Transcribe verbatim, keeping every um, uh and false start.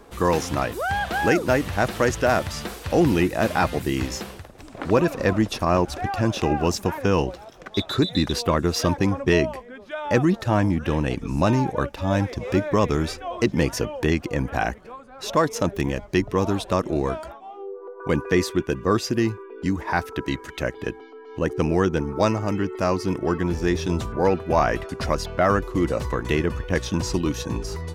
Girls' Night. Late night half-priced apps. Only at Applebee's. What if every child's potential was fulfilled? It could be the start of something big. Every time you donate money or time to Big Brothers, it makes a big impact. Start something at big brothers dot org. When faced with adversity, you have to be protected. Like the more than one hundred thousand organizations worldwide who trust Barracuda for data protection solutions.